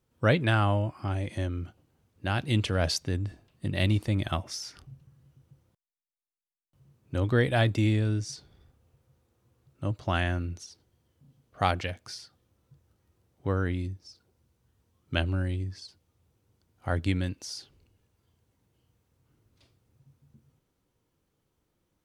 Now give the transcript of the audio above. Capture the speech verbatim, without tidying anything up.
Right now, I am not interested in anything else. No great ideas, no plans, projects, worries, memories, arguments.